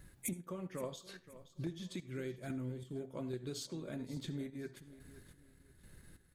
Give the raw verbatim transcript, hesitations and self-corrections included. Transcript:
In contrast, digitigrade animals walk on their distal and intermediate